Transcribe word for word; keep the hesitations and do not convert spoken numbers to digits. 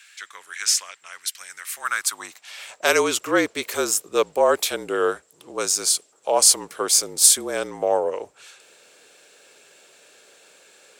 took over his slot, and I was playing there four nights a week. And it was great because the bartender was this awesome person, Sue Ann Morrow.